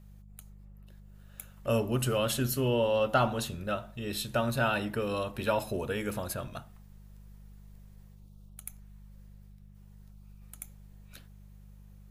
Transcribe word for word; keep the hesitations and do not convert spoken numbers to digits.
呃，我主要是做大模型的，也是当下一个比较火的一个方向吧。